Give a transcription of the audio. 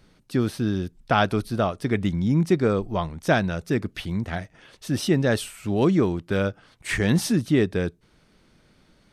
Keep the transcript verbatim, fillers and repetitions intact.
就是大家都知道这个领英这个网站呢，这个平台是现在所有的全世界的